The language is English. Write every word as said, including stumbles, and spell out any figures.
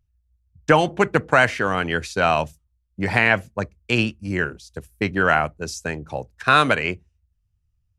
don't put the pressure on yourself. You have like eight years to figure out this thing called comedy.